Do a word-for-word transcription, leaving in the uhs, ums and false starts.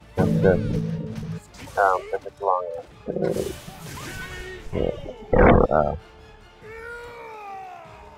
That's good. Um, if it's long enough. Yeah, or, uh,